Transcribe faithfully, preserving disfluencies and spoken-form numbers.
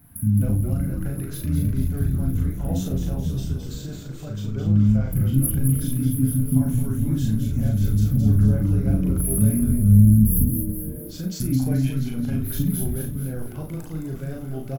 Note one in Appendix B and B thirty point three also tells us that the system flexibility factors in Appendix B are for use in the absence of more directly applicable data. Since the equations in Appendix B were written, they are publicly available documents.